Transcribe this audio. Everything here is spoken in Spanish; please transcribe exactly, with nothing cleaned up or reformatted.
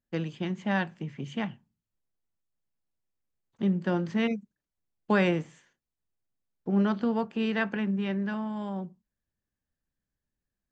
inteligencia artificial. Entonces, pues uno tuvo que ir aprendiendo